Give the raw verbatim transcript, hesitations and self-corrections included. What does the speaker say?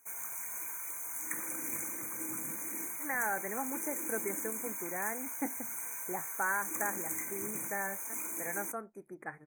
Nada, tenemos mucha expropiación cultural, las pastas, las pizzas, pero no son típicas